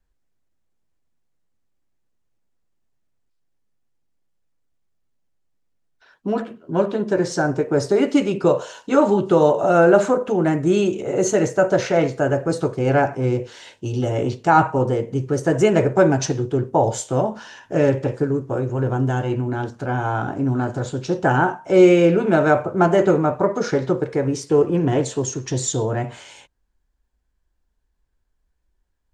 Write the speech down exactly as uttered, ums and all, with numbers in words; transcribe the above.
Molto, molto interessante questo. Io ti dico, io ho avuto eh, la fortuna di essere stata scelta da questo che era eh, il, il capo de- di questa azienda che poi mi ha ceduto il posto eh, perché lui poi voleva andare in un'altra in un'altra società e lui mi aveva, mi ha detto che mi ha proprio scelto perché ha visto in me il suo successore.